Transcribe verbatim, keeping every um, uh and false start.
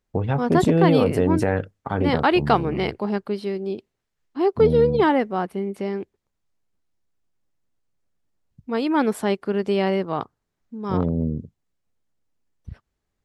まあ確かごひゃくじゅうにはに、ほん、全然ありね、だとありかもね、思う。ごひゃくじゅうに。うごひゃくじゅうにん。あれば全然、まあ今のサイクルでやれば、うまあん。